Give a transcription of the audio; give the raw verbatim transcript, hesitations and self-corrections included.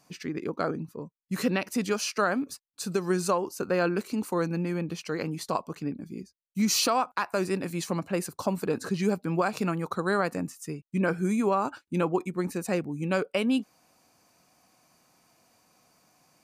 industry that you're going for. You connected your strengths to the results that they are looking for in the new industry, and you start booking interviews. You show up at those interviews from a place of confidence because you have been working on your career identity. You know who you are, you know what you bring to the table, you know any